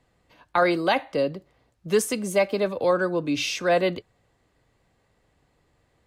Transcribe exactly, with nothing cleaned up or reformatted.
are elected, this executive order will be shredded